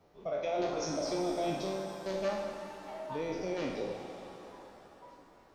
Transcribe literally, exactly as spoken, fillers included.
para que haga la presentación acá en Chota de este evento.